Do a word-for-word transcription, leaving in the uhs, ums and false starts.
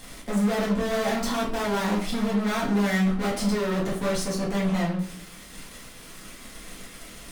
As yet a boy untaught by life, he would not learn what to do with the forces within him.